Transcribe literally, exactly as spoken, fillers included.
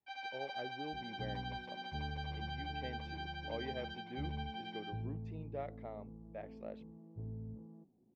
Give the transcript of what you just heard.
Oh, I will be wearing this summer, and you can too. All you have to do is go to routine dot com backslash